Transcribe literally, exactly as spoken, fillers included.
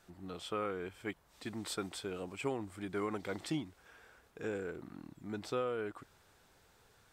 Og så fik de den sendt til reparation, fordi det var under garantien. Øh, men så øh, kunne